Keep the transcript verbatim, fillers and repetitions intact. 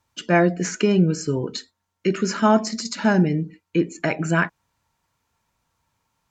buried the skiing resort. It was hard to determine its exact